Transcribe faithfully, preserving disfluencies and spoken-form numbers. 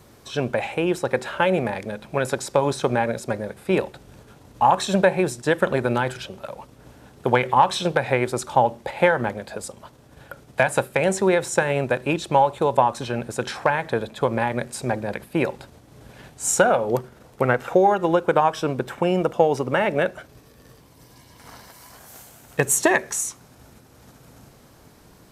Oxygen behaves like a tiny magnet when it's exposed to a magnet's magnetic field. Oxygen behaves differently than nitrogen, though. The way oxygen behaves is called paramagnetism. That's a fancy way of saying that each molecule of oxygen is attracted to a magnet's magnetic field. So, when I pour the liquid oxygen between the poles of the magnet, it sticks.